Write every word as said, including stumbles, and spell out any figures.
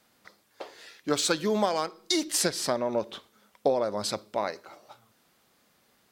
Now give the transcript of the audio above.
jossa Jumala on itse sanonut olevansa paikalla.